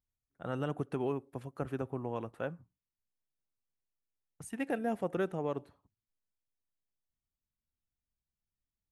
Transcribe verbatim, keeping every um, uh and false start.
انا اللي انا كنت بقول بفكر فيه ده كله غلط، فاهم؟ بس دي كان ليها فترتها برضه.